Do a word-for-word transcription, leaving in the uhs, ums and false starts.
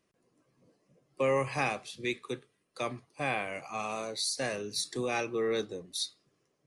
Perhaps we could compare ourselves to algorithms.